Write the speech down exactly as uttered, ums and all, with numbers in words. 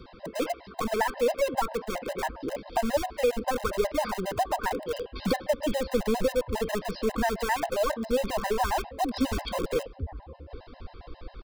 सूखना जाए और ये जो हलवा है वो घी में छोड़ दे।